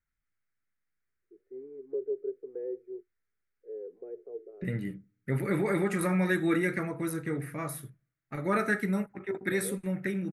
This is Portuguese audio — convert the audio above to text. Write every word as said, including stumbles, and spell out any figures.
E sim manter um preço médio é, mais saudável. Entendi. Eu vou, eu vou, eu vou te usar uma alegoria que é uma coisa que eu faço. Agora até que não, porque o preço Aham. não tem